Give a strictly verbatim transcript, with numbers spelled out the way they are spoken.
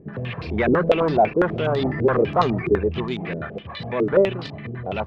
y anótalo en la cosa importante de tu vida, volver a la